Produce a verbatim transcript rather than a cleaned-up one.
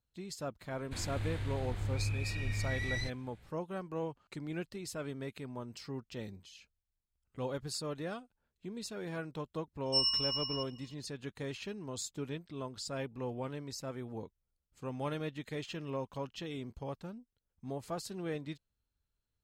Di sab karim sabe bro or First Nation inside lahem mo program bro community sabi making one true change. Lo episode ya, yumi sabi haran totok bro clever bro indigenous education mo student alongside bro one misavi work. From one education lo culture important, mo fasten we indigenous